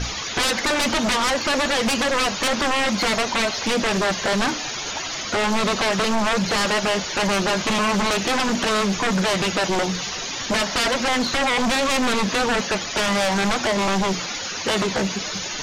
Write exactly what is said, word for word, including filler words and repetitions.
आजकल मैं तो बाहर से अगर रेडी करवाते हैं तो वो ज्यादा कॉस्टली पड़ जाता है ना, तो मेरे अकॉर्डिंग वो ज्यादा बेस्ट रहेगा कि लोग लेके हम ट्रेज खुद रेडी कर लें। बस सारे फ्रेंड्स तो होंगे ही, मिलते हो सकता है है ना, पहले ही रेडी कर सकते।